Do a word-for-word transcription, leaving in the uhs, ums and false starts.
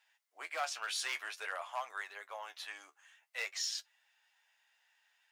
We got some receivers that are hungry. They're going to ex.